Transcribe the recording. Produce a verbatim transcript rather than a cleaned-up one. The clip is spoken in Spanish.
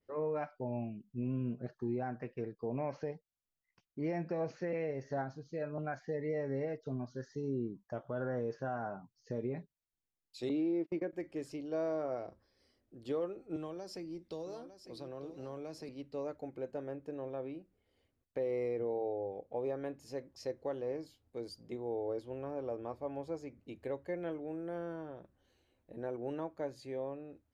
drogas con un estudiante que él conoce. Y entonces se van sucediendo una serie de hechos, no sé si te acuerdas de esa serie. Sí, fíjate que sí la... Yo no la seguí toda, o sea, no, no la seguí toda completamente, no la vi, pero obviamente sé, sé cuál es, pues digo, es una de las más famosas y, y creo que en alguna, en alguna ocasión